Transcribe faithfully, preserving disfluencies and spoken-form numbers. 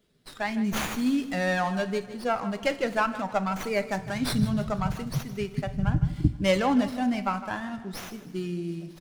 freine ici. Euh, on a des plusieurs, on a quelques arbres qui ont commencé à être atteints. Chez nous, on a commencé aussi des traitements. Mais là, on a fait un inventaire aussi des